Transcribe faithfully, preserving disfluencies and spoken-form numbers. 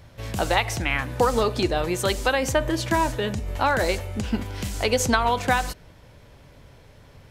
of X-Man. Poor Loki though, he's like, but I set this trap in. Alright. I guess not all traps